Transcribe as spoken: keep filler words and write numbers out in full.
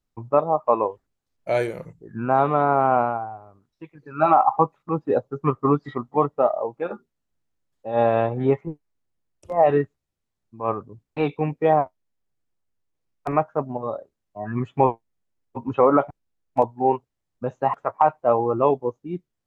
مصدرها خلاص. ايوه. انما فكره ان انا احط فلوسي، استثمر فلوسي في البورصه او كده، آه هي فيها ريسك برضه، هي يكون فيها مكسب م... يعني مش م... مش هقول لك مضمون، بس هكسب حتى ولو بسيط.